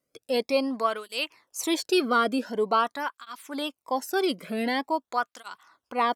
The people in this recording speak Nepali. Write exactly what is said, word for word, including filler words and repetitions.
एटेनबरोले सृष्टिवादीहरूबाट आफूले कसरी घृणाको पत्र प्राप्त